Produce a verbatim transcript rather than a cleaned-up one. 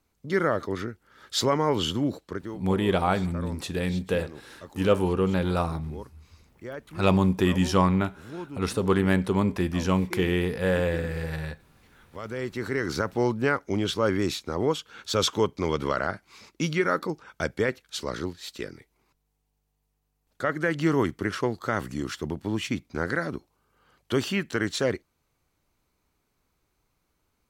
Геракл же morirà in un incidente di lavoro nella, alla Montedison, allo stabilimento Montedison che è... Вода этих рек за полдня унесла весь навоз со скотного двора, и Геракл опять сложил стены. Когда герой пришел к Авгию, чтобы получить награду, то хитрый царь